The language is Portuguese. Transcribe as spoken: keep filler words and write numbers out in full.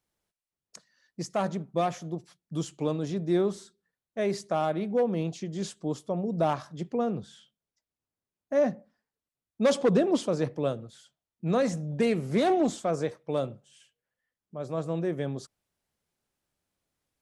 Estar debaixo do, dos planos de Deus é estar igualmente disposto a mudar de planos. É, nós podemos fazer planos, nós devemos fazer planos, mas nós não devemos